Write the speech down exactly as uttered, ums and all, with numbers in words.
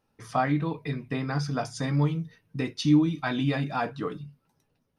Fajro entenas la semojn de ĉiuj aliaj aĵoj.